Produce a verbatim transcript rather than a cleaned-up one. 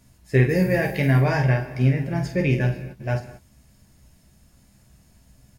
Se debe a que Navarra tiene transferidas las